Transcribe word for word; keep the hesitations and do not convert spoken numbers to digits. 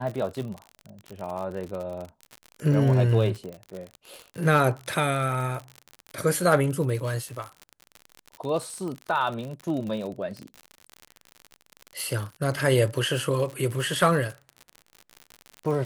还比较近嘛，至少这个人物还多一些。嗯、对，那他和四大名著没关系吧？和四大名著没有关系。行，那他也不是说也不是商人，不是